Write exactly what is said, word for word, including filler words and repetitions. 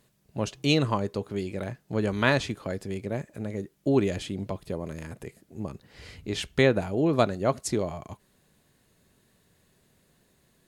most én hajtok végre, vagy a másik hajt végre, ennek egy óriási impaktja van a játékban. És például van egy akció a